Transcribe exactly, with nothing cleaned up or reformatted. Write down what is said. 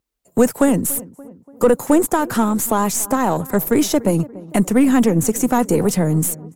with Quince. Go to quince.com slash style for free shipping and three sixty-five day returns.